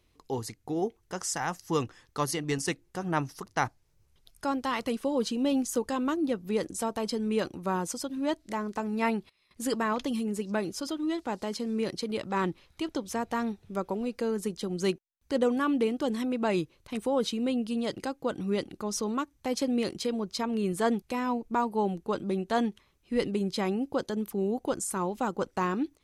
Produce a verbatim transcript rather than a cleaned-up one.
ổ dịch cũ, các xã, phường có diễn biến dịch các năm phức tạp. Còn tại thành phố Hồ Chí Minh, số ca mắc nhập viện do tay chân miệng và sốt xuất huyết đang tăng nhanh. Dự báo tình hình dịch bệnh sốt xuất huyết và tay chân miệng trên địa bàn tiếp tục gia tăng và có nguy cơ dịch chồng dịch. Từ đầu năm đến tuần hai mươi bảy, thành phố Hồ Chí Minh ghi nhận các quận huyện có số mắc tay chân miệng trên một trăm nghìn dân cao, bao gồm quận Bình Tân, huyện Bình Chánh, quận Tân Phú, quận sáu và quận tám.